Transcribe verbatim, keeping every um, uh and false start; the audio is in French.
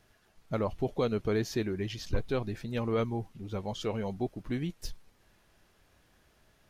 Alors pourquoi ne pas laisser le législateur définir le hameau? Nous avancerions beaucoup plus vite.